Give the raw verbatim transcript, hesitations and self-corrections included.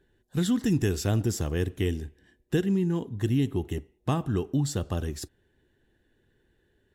Resulta interesante saber que el término griego que Pablo usa para expresar